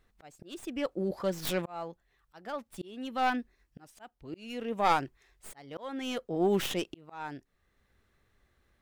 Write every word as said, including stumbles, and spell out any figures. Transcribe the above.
Во сне себе ухо сживал, а Галтень Иван, носопыр Иван, соленые уши Иван.